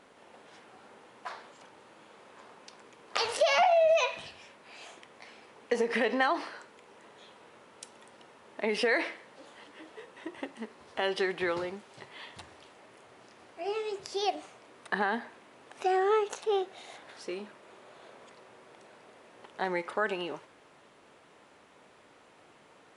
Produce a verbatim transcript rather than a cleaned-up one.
Is it good now? Are you sure? As you're drooling. Really cute. Uh-huh. See? I'm recording you.